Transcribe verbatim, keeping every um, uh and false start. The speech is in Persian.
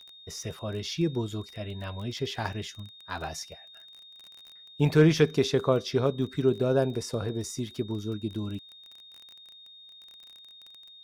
سفارشی بزرگترین نمایش شهرشون عوض کردن. اینطوری شد که شکارچی‌ها دوپی رو دادن به صاحب سیرک بزرگ دوره